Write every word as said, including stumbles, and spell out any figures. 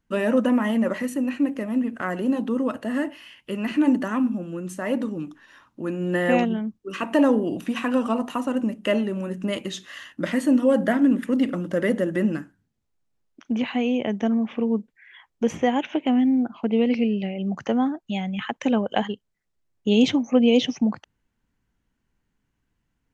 غيروا ده معانا. بحس ان احنا كمان بيبقى علينا دور وقتها ان احنا ندعمهم ونساعدهم ون... ون- فعلا. وحتى لو في حاجة غلط حصلت نتكلم ونتناقش. بحس ان هو الدعم المفروض يبقى متبادل بينا. دي حقيقة، ده المفروض. بس عارفة كمان، خدي بالك ال- المجتمع يعني حتى لو الأهل يعيشوا، المفروض يعيشوا في مجتمع